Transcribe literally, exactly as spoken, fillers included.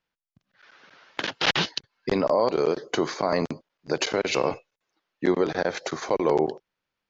In order to find the treasure, you will have to follow